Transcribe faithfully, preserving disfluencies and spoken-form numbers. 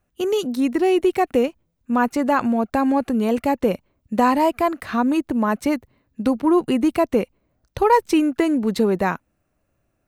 ᱤᱧᱤᱡ ᱜᱤᱫᱽᱨᱟᱹ ᱤᱫᱤ ᱠᱟᱛᱮ ᱢᱟᱪᱮᱫᱟᱜ ᱢᱚᱛᱟᱢᱚᱛ ᱧᱮᱞ ᱠᱟᱛᱮ ᱫᱟᱨᱟᱭᱠᱟᱱ ᱠᱷᱟᱹᱢᱤᱫ ᱢᱟᱪᱮᱫ ᱫᱩᱯᱲᱩᱵ ᱤᱫᱤ ᱠᱟᱛᱮ ᱛᱷᱚᱲᱟ ᱪᱤᱱᱛᱟᱹᱧ ᱵᱩᱡᱷᱟᱹᱣ ᱮᱫᱟ ᱾